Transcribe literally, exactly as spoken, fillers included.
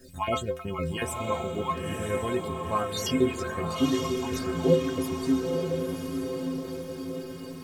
Важная книга Ельского глубокой ролики вообще не заходили, если Бог посвятил